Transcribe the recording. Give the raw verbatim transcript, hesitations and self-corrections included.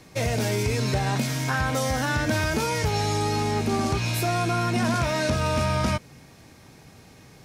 あの花の